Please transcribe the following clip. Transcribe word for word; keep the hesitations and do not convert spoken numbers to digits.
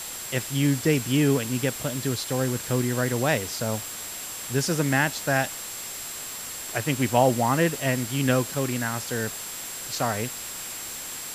if you debut and you get put into a story with Cody right away. So this is a match that I think we've all wanted, and you know Cody and Aleister, sorry,